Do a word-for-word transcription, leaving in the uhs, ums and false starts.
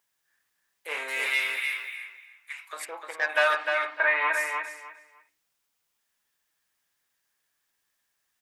Eh, el consejo que me han dado siempre es